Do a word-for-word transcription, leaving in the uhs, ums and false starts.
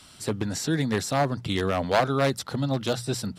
have been asserting their sovereignty around water rights, criminal justice, and